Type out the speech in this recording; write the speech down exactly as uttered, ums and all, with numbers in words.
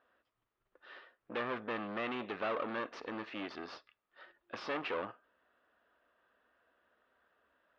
There have been many developments in the fuses. Essential